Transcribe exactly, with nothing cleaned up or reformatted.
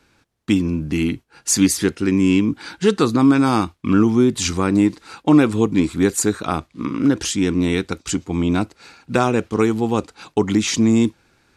pindy s vysvětlením, že to znamená mluvit, žvanit o nevhodných věcech a nepříjemně je tak připomínat, dále projevovat odlišný